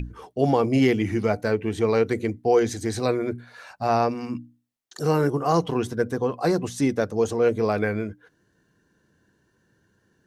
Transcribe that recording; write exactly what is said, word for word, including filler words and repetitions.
oma mielihyvä täytyisi olla jotenkin pois, siis sellainen, ähm, sellainen niin kuin altruistinen teko, ajatus siitä, että voisi olla jonkinlainen